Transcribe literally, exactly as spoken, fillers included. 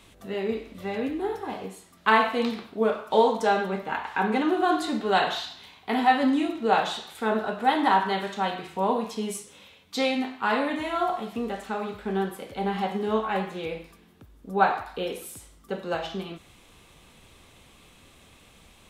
Very, very nice. I think we're all done with that. I'm gonna move on to blush. And I have a new blush from a brand that I've never tried before, which is Jane Iredale. I think that's how you pronounce it. And I have no idea what is the blush name.